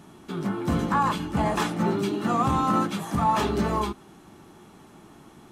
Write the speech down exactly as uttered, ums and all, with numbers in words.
I ask the Lord to follow.